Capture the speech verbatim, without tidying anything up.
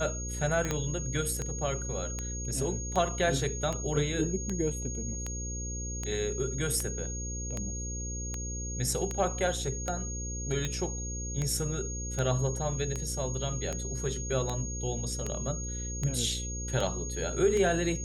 Fener yolunda bir Göztepe Parkı var. Mesela evet. O park gerçekten orayı... Özgürlük mü Göztepe mi? Ee, Göztepe. Tamam. Mesela o park gerçekten böyle çok insanı ferahlatan ve nefes aldıran bir yer. Mesela ufacık bir alanda olmasına rağmen müthiş evet. ferahlatıyor. Yani öyle yerlere